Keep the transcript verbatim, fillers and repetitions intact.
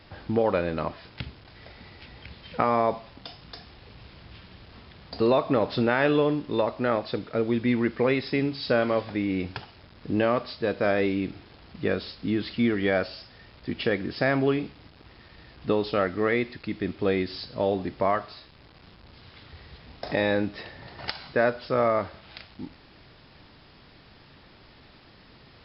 more than enough. Uh, lock nuts, nylon lock nuts. I will be replacing some of the nuts that I just use here just to check the assembly. Those are great to keep in place all the parts. And that's uh,